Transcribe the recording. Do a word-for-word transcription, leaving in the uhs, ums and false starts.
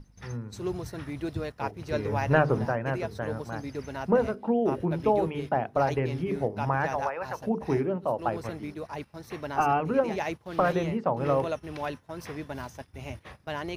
slow motion video जो है काफी जल्द वायरल น่าสนใจน่าสนใจมากๆเมื่อสักครู่คุณโจมีแต่ประเด็นที่ผมมาร์คเอาไว้ว่าจะพูดคุยเรื่องต่อไปพอดีเรื่องประเด็นที่สองเรา